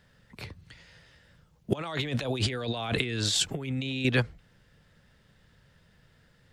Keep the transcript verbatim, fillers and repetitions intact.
One argument that we hear a lot is we need